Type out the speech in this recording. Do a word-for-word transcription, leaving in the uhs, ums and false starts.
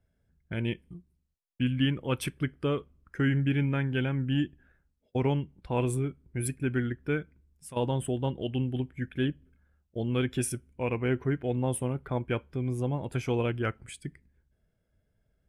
Yani bildiğin açıklıkta köyün birinden gelen bir horon tarzı müzikle birlikte sağdan soldan odun bulup yükleyip onları kesip arabaya koyup ondan sonra kamp yaptığımız zaman ateş olarak yakmıştık.